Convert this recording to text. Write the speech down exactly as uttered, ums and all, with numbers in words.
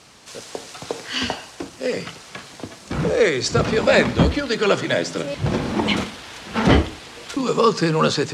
Ehi, ehi, sta piovendo. Chiudi quella finestra. Due volte in una settimana.